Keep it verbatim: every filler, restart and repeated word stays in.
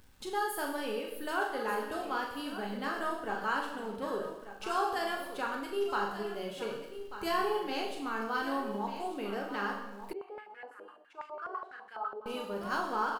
આજના સમયે ફ્લડ લાઇટોમાંથી વહેનારો પ્રકાશનો ધોધ ચોતરફ ચાંદની પાથરી દેશે ત્યારે મેચ માણવાનો મોકો મેળવનાર ક્રિકેટ રસિક ચોક્કા છક્કાઓને વધાવવા